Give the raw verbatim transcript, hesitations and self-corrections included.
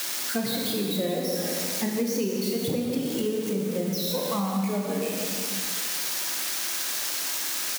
prosecutors and received a twenty-year sentence for armed robbery.